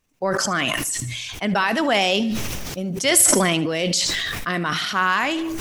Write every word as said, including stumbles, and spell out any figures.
or clients. And by the way, in DISC language, I'm a high